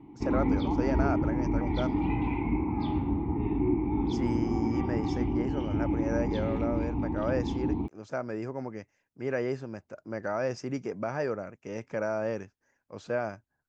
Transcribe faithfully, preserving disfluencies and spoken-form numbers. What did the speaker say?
Hace rato yo no sabía nada, pero que me está contando. Sí, me dice Jason, no es la primera vez que yo he hablado de él, me acaba de decir, o sea, me dijo como que, mira Jason, me, está- me acaba de decir y que vas a llorar, que descarada eres. O sea...